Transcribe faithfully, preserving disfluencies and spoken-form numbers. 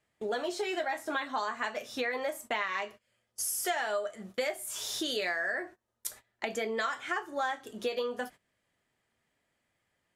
let me show you the rest of my haul. I have it here in this bag. So this here, I did not have luck getting the